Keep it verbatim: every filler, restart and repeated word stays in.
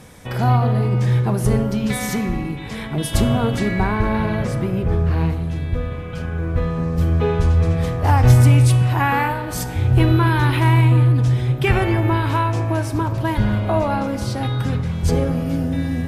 Calling, I was in D C, I was two hundred miles behind. Backstage pass in my hand, giving you my heart was my plan. Oh, I wish I could tell you